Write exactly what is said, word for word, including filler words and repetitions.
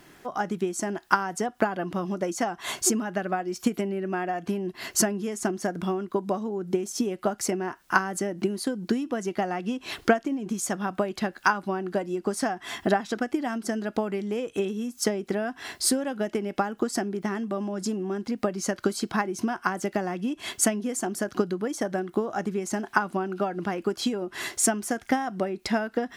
अधिवेशन आज प्रारम्भ हुँदैछ। सिंहदरबार स्थित निर्माणाधीन संघीय संसद भवनको बहुउद्देश्यीय कक्षमा आज दिउँसो दुई बजेका लागि प्रतिनिधि सभा बैठक आह्वान गरिएको छ। राष्ट्रपति रामचन्द्र पौडेलले यही चैत्र सोह्र गते नेपालको संविधान बमोजिम मन्त्री परिषदको सिफारिसमा आजका लागि संघीय संसदको दुवै सदनको अधिवेशन आह्वान गर्नुभएको थियो। संसदका बैठक